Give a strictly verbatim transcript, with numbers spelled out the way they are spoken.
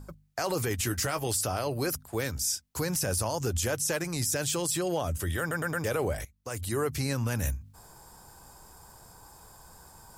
Elevate your travel style with Quince. Quince has all the jet-setting essentials you'll want for your getaway, like European linen,